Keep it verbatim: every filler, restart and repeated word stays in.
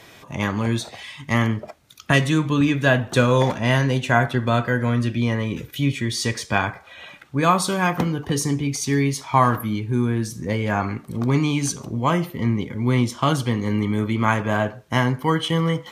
antlers. And I do believe that Doe and a Tractor Buck are going to be in a future six-pack. We also have from the Piston Peak series Harvey, who is a um, Winnie's wife in the Winnie's husband in the movie. My bad. And unfortunately,